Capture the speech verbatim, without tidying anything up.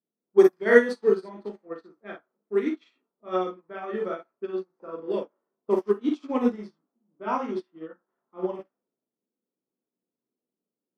with various horizontal forces F. For each um, value of F fills the cell below. So for each one of these values here, I want to